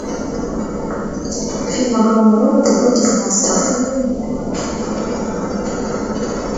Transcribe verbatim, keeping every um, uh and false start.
Фильм «Огромный робот» против монстров.